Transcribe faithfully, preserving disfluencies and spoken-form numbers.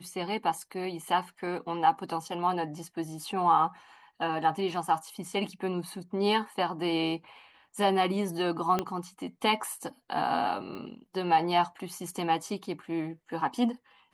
serrés parce qu'ils savent qu'on a potentiellement à notre disposition hein, euh, l'intelligence artificielle qui peut nous soutenir, faire des analyses de grandes quantités de textes euh, de manière plus systématique et plus, plus rapide.